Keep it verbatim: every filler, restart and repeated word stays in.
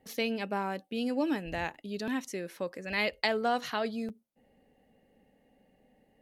thing about being a woman that you don't have to focus. And I, I love how you